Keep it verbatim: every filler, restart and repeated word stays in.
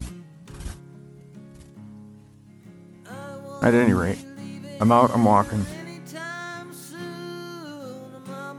At any rate, I'm out, I'm walking.